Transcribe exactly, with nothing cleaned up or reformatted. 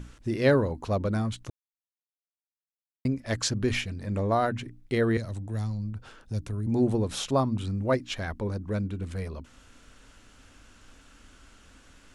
The Aero Club announced the exhibition in a large area of ground that the removal of slums in Whitechapel had rendered available.